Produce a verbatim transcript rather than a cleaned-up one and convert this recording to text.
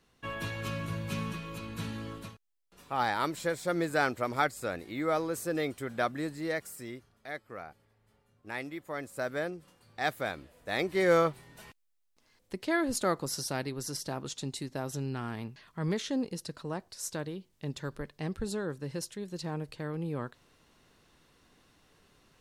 Hi, I'm Shersha Mizan from Hudson. You are listening to W G X C Accra, ninety point seven F M. Thank you. The Cairo Historical Society was established in two thousand nine. Our mission is to collect, study, interpret, and preserve the history of the town of Cairo, New York.